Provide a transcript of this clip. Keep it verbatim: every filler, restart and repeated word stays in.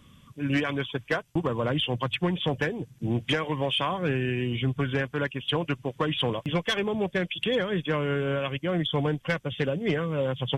Le R neuf cent soixante-quatres, ben voilà, ils sont pratiquement une centaine, bien revanchards, et je me posais un peu la question de pourquoi ils sont là. Ils ont carrément monté un piquet, hein, et je veux dire, à la rigueur, ils sont même prêts à passer la nuit, hein, de toute façon.